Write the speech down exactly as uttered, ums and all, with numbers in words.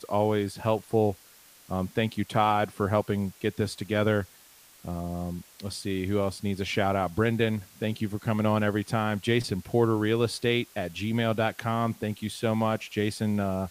always helpful. Um, thank you, Todd, for helping get this together. Um, let's see who else needs a shout out. Brendan, thank you for coming on every time. Jason Porter Real Estate at gmail dot com. Thank you so much, Jason. Uh,